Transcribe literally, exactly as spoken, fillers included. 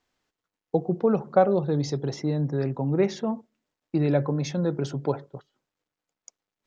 Ocupó los cargos de Vicepresidente del Congreso y de la Comisión de Presupuestos.